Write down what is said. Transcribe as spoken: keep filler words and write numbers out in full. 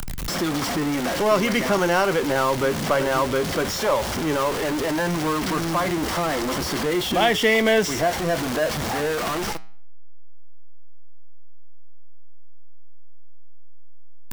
Still just sitting in that. Well, he'd be coming out of it now, but by now, but but still, you know, and, and then we're we're fighting time with the sedation. Bye, Seamus. We have to have the vet there on.